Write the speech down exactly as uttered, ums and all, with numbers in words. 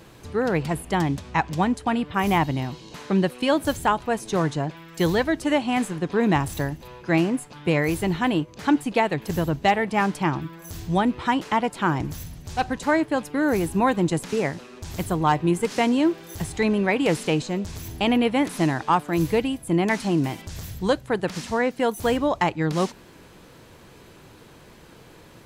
Brewery has done at one twenty Pine Avenue. From the fields of Southwest Georgia, delivered to the hands of the brewmaster, grains, berries, and honey come together to build a better downtown, one pint at a time. But Pretoria Fields Brewery is more than just beer. It's a live music venue, a streaming radio station, and an event center offering good eats and entertainment. Look for the Pretoria Fields label at your local